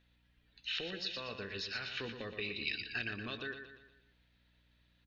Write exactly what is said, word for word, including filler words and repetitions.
Ford's father is Afro-Barbadian and her mother